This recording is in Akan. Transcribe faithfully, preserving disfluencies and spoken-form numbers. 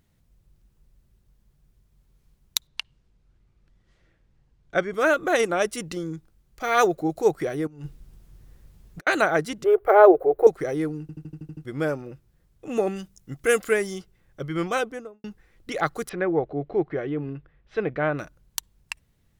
Abimaman na agye din paa wɔ kookoo kuayɛ mu. Ghana agye din paa wɔ kookoo kuayɛ mu. Abiman mu. Mmom, mprempren yi, abimaman binom di akotene wɔ kookoo kuayɛ mu sen Ghana.